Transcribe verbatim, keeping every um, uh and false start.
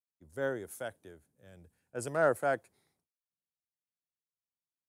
very effective. And as a matter of fact,